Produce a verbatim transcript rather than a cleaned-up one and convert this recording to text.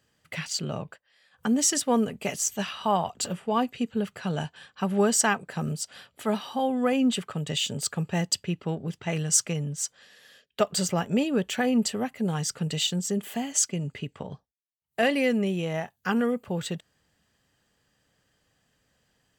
catalogue. And this is one that gets to the heart of why people of colour have worse outcomes for a whole range of conditions compared to people with paler skins. Doctors like me were trained to recognise conditions in fair-skinned people. Earlier in the year, Anna reported